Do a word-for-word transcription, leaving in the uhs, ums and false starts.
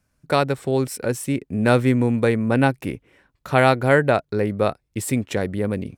ꯀꯥꯗꯥ falls ꯑꯁꯤ ꯅꯚꯤ ꯃꯨꯝꯕꯥꯏ ꯃꯅꯥꯛꯀꯤ ꯈꯥꯔꯘꯔꯗ ꯂꯩꯕ ꯏꯁꯤꯡꯆꯥꯏꯕꯤ ꯑꯃꯅꯤ꯫